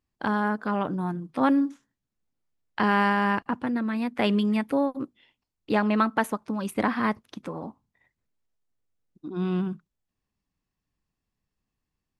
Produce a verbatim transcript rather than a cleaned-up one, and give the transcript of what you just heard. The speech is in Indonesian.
Eh, kalau nonton, eh, apa namanya, timingnya tuh yang memang pas waktu mau istirahat gitu. Hmm.